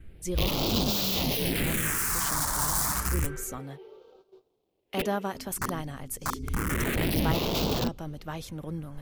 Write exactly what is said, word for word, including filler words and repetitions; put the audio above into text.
Sie roch in frischem Gras, Frühlingssonne. Edda war etwas kleiner als ich und hatte einen weiblichen Körper mit weichen Rundungen.